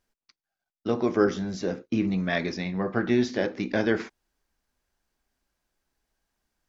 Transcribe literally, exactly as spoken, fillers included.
Local versions of "Evening Magazine" were produced at the other